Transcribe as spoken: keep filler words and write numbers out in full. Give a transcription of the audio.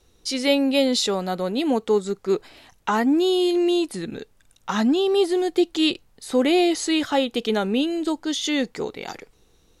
自然現象などに基づくアニミズム、アニミズム的、素霊崇拝的な民族宗教である。